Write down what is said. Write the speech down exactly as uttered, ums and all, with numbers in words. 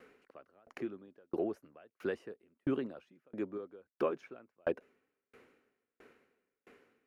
Quadratkilometer großen Waldfläche im Thüringer Schiefergebirge deutschlandweit